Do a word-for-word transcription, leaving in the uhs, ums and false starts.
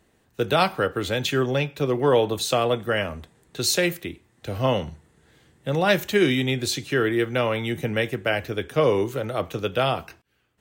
The dock represents your link to the world of solid ground, to safety, to home. In life, too, you need the security of knowing you can make it back to the cove and up to the dock.